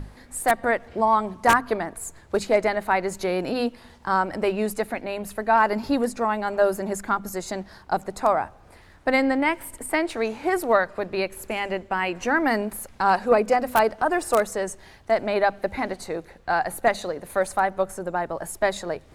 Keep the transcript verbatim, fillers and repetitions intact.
separate long documents, which he identified as J and E, um, and they used different names for God, and he was drawing on those in his composition of the Torah. But in the next century, his work would be expanded by Germans uh, who identified other sources that made up the Pentateuch, uh, especially, the first five books of the Bible especially.